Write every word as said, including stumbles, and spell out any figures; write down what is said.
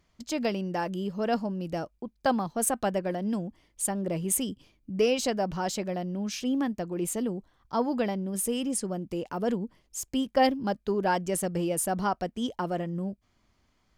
ಚರ್ಚೆಗಳಿಂದಾಗಿ ಹೊರಹೊಮ್ಮಿದ ಉತ್ತಮ ಹೊಸ ಪದಗಳನ್ನು ಸಂಗ್ರಹಿಸಿ ದೇಶದ ಭಾಷೆಗಳನ್ನು ಶ್ರೀಮಂತಗೊಳಿಸಲು ಅವುಗಳನ್ನು ಸೇರಿಸುವಂತೆ ಅವರು ಸ್ಪೀಕರ್ ಮತ್ತು ರಾಜ್ಯಸಭೆಯ ಸಭಾಪತಿ ಅವರನ್ನು